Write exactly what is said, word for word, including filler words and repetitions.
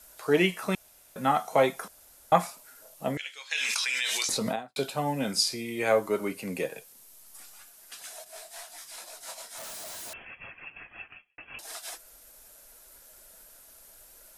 pretty clean, but not quite clean enough. I'm going to go ahead and clean it with some acetone and see how good we can get it.